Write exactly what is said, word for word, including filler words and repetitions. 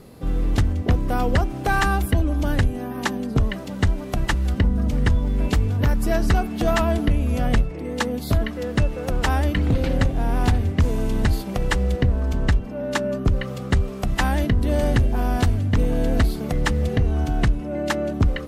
Water, water, follow my eyes, oh. Now tears of joy, me, I guess, oh. I guess, I guess, oh. I guess, I guess, oh.